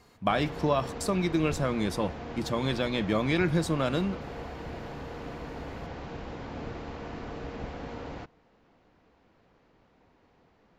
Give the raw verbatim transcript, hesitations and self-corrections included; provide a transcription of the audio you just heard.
마이크와 확성기 등을 사용해서 이 정 회장의 명예를 훼손하는